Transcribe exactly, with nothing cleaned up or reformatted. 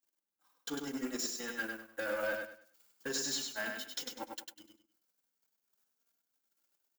twenty minutes in, and uh, there's this friend, he came up to me,